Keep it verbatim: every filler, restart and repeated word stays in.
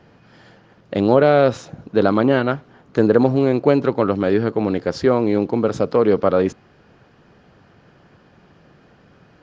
En horas de la mañana tendremos un encuentro con los medios de comunicación y un conversatorio para